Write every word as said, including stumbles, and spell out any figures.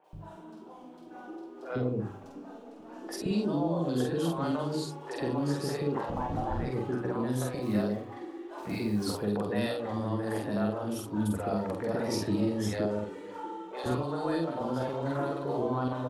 Eh, Sí, no, los seres humanos tenemos ese eh, como esa habilidad eh, de sobreponernos, ¿no? De generar nuestra propia resiliencia. Eso es muy bueno, ¿no? O sea, un rato como humano